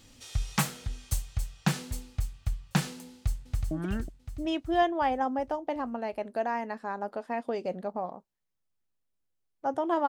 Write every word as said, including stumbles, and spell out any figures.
อืมมีเพื่อนไว้เราไม่ต้องไปทำอะไรกันก็ได้นะคะเราก็แค่คุยกันก็พอเราต้องทำ